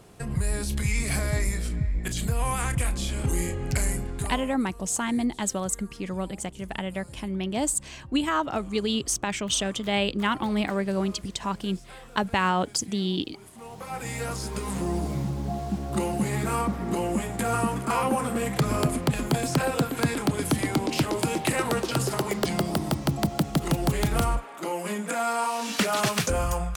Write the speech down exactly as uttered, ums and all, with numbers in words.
Editor Michael Simon, as well as Computer World Executive Editor Ken Mingus. We have a really special show today. Not only are we going to be talking about the going up, going down, I want to make love in this elevator with you. Show the camera just how we do. Going up, going down, down, down.